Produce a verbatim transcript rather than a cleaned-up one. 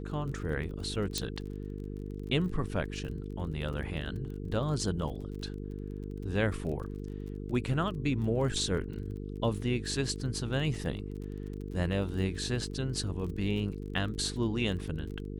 contrary asserts it. Imperfection, on the other hand, does annul it. Therefore, we cannot be more certain of the existence of anything than of the existence of a being absolutely infinite